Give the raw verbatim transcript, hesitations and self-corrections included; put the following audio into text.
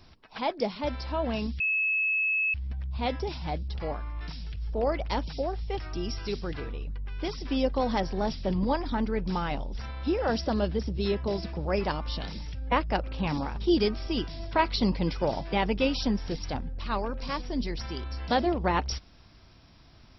head-to-head towing, head-to-head torque. Ford F four fifty Super Duty. This vehicle has less than one hundred miles. Here are some of this vehicle's great options: backup camera, heated seats, traction control, navigation system, power passenger seat, leather-wrapped